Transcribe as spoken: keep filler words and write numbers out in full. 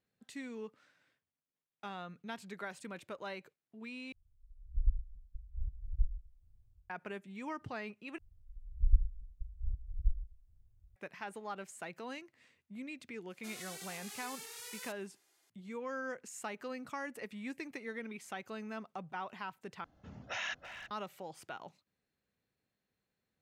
to um not to digress too much, but like we but if you are playing even that has a lot of cycling, you need to be looking at your land count, because your cycling cards, if you think that you're going to be cycling them about half the time, not a full spell.